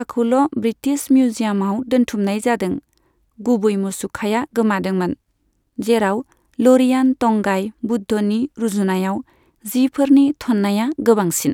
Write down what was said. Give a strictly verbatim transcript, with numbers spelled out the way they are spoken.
मुसुखाखौल' British मिउजियामाव दोनथुमनाय जादों, गुबै मुसुखाया गोमादोंमोन, जेराव लरियान तंगाई बुद्धनि रुजुनायाव जिफोरनि थन्नाया गोबांसिन।